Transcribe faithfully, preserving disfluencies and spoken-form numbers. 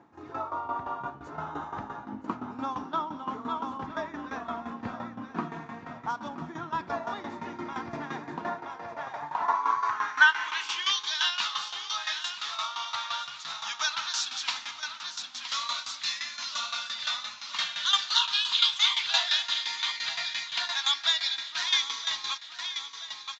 No, no, no, no, baby. I don't feel like I'm wasting my time. Not with you, girl. You better listen to me. You better listen to me. I'm loving you, baby. And I'm begging and pleading.